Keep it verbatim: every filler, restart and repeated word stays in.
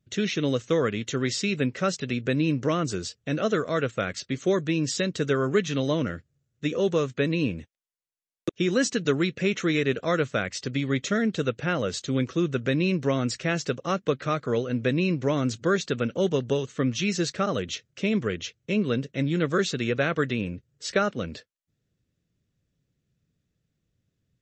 constitutional authority to receive and custody Benin bronzes and other artifacts before being sent to their original owner, the Oba of Benin. He listed the repatriated artifacts to be returned to the palace to include the Benin bronze cast of Akba Cockerel and Benin bronze burst of an Oba both from Jesus College, Cambridge, England and University of Aberdeen, Scotland.